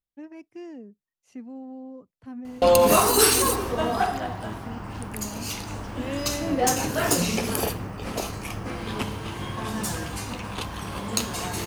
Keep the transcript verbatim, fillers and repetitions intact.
なるべく脂肪をためるように気をつけてます。